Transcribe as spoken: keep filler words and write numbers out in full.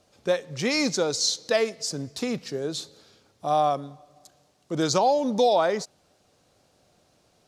that Jesus states and teaches um, with his own voice.